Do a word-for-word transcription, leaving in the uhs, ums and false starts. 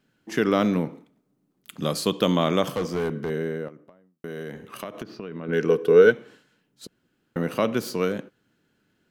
שלנו לעשות את המהלך הזה ב-אלפיים ואחת עשרה, אם אני לא טועה, אלפיים ואחת עשרה,